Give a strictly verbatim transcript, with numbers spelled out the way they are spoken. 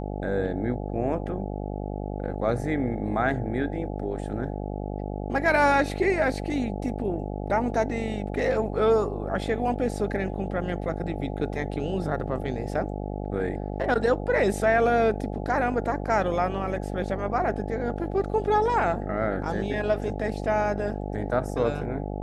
é, mil conto, é quase mais mil de imposto, né? Mas, cara, acho que, acho que, tipo, dá vontade de... Porque eu, eu, eu chega uma pessoa querendo comprar minha placa de vídeo, que eu tenho aqui uma usada pra vender, sabe? Foi. Aí eu dei o preço, aí ela, tipo, caramba, tá caro, lá no AliExpress tá mais barato, eu tenho que pode comprar lá. Ah, a minha, ela vem testada. Tentar a sorte, ela... né?